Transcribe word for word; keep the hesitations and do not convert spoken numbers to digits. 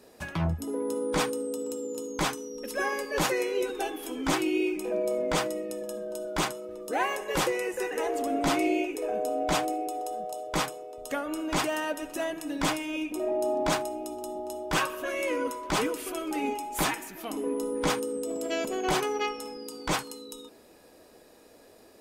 It's blind to see you meant for me. Random season ends when we come together tenderly. I for you, you for me. Saxophone.